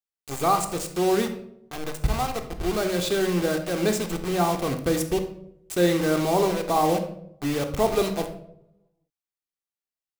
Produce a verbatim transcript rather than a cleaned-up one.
disaster story, and Commander Pupula here sharing uh, a message with me out on Facebook saying, uh, Maholo Rebao, the uh, problem of